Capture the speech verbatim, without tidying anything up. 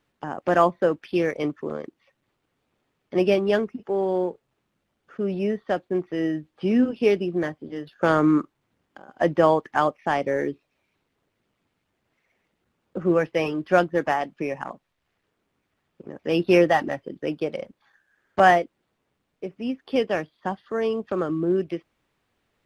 uh, but also peer influence. And again, young people who use substances do hear these messages from uh, adult outsiders who are saying drugs are bad for your health. You know, they hear that message, they get it. But if these kids are suffering from a mood disorder,